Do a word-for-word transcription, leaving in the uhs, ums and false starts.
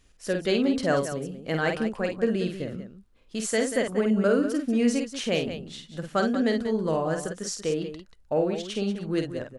So Damon tells me, and I can quite believe him, he says that when modes of music change, the fundamental laws of the state always change with them.